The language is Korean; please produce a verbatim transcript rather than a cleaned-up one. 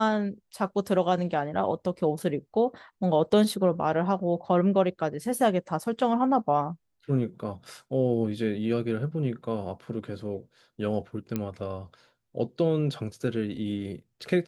잡고 들어가는 게 아니라 어떻게 옷을 입고 뭔가 어떤 식으로 말을 하고 걸음걸이까지 세세하게 다 설정을 하나 봐. 그러니까 어 이제 이야기를 해보니까 앞으로 계속 영화 볼 때마다 어떤 장치들을 이 캐릭터